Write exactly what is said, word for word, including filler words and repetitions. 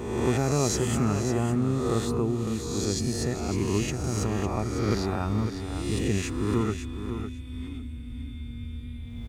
Pořádala sečnu na hledání prostou dívku z vesnice a dvojčata vzala do parku brzy ráno, ještě než půjdu do školy.